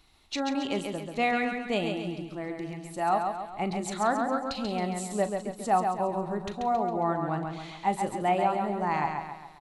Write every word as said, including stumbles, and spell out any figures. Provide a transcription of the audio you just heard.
Journey is the very thing, he declared to himself, and his hard-worked hand slipped itself over her toil-worn one as it lay on her lap.